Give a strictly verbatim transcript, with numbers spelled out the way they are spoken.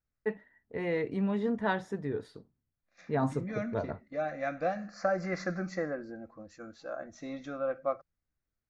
e, imajın tersi diyorsun Bilmiyorum ki. yansıttıklara. Yani, yani ben sadece yaşadığım şeyler üzerine konuşuyorum. Mesela hani seyirci olarak bak.